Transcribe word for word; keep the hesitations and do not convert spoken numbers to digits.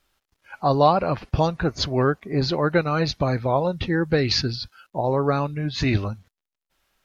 A lot of Plunkett's work is organised by volunteer bases all around New Zealand.